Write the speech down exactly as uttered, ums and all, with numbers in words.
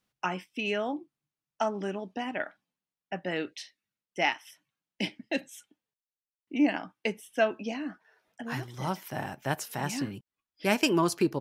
I feel a little better about death. It's, you know, it's so, yeah. I, I love it. that. That's fascinating. Yeah. yeah, I think most people